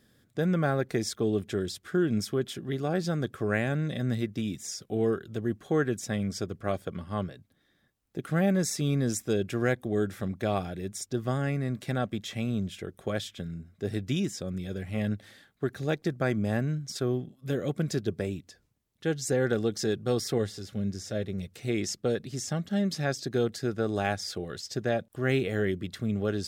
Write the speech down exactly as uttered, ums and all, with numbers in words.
Then the Maliki school of jurisprudence, which relies on the Quran and the Hadiths, or the reported sayings of the Prophet Muhammad. The Quran is seen as the direct word from God. It's divine and cannot be changed or questioned. The Hadiths, on the other hand, were collected by men, so they're open to debate. Judge Zerda looks at both sources when deciding a case, but he sometimes has to go to the last source, to that gray area between what is